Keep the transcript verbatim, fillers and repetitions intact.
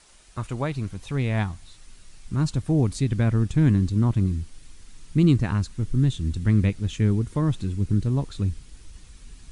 After waiting for three hours, Master Ford set about a return into Nottingham, meaning to ask for permission to bring back the Sherwood foresters with him to Locksley.